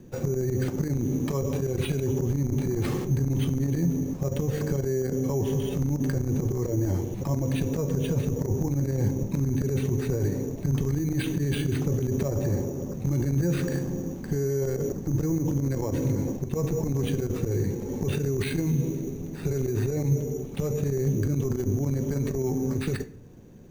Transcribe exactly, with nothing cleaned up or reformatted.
Exprim toate acele cuvinte de mulțumire a toți care au susținut candidatura mea. Am acceptat această propunere în interesul țării, pentru liniște și stabilitate. Mă gândesc că împreună cu dumneavoastră, cu toată conducerea țării, o să reușim să realizăm toate gândurile bune pentru acest